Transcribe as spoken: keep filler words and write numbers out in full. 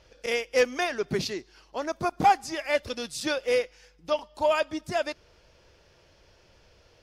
et aimer le péché. On ne peut pas dire être de Dieu et donc cohabiter avec